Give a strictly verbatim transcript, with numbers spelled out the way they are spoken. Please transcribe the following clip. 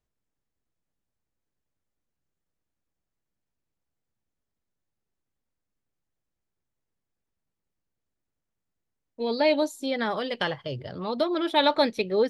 والله بصي، انا هقول لك على حاجه. الموضوع ملوش علاقه انت اتجوزتي